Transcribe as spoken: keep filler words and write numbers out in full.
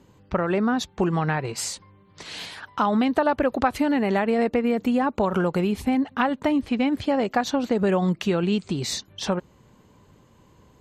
problemas pulmonares. Aumenta la preocupación en el área de pediatría por lo que dicen alta incidencia de casos de bronquiolitis, sobre